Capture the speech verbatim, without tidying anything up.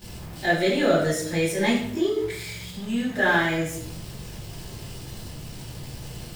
a video of this place, and I think you guys